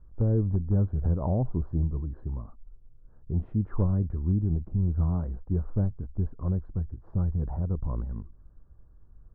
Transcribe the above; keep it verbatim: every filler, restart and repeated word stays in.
Fire of the Desert had also seen Bellissima, and she tried to read in the king's eyes the effect that this unexpected sight had had upon him.